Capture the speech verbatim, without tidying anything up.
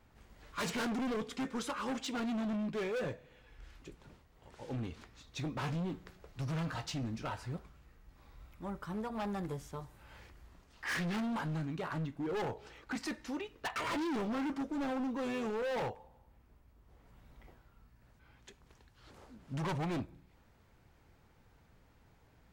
아직 안 들어오면 어떻게 벌써 아홉 시 반이 넘었는데. 저, 어, 어머니 지금 마린이 누구랑 같이 있는 줄 아세요? 오늘 감독 만난댔어. 그냥 만나는 게 아니고요. 글쎄 둘이 나란히 영화를 보고 나오는 거예요. 저, 누가 보면